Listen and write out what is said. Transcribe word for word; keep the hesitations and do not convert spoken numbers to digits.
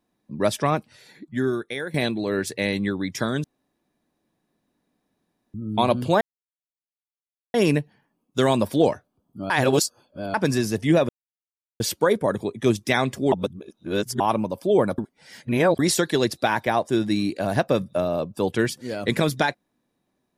restaurant, your air handlers and your returns mm-hmm. on a plane, they're on the floor. Right. And what yeah. happens is if you have a spray particle, it goes down toward the bottom of the floor, and, and it recirculates back out through the uh, HEPA uh, filters yeah. and comes back